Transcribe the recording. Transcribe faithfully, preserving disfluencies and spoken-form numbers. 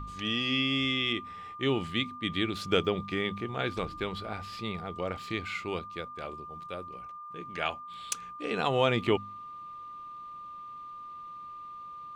Vi... Eu vi que pediram o Cidadão Quem. O que mais nós temos? Ah, sim, agora fechou aqui a tela do computador. Legal. Bem na hora em que eu...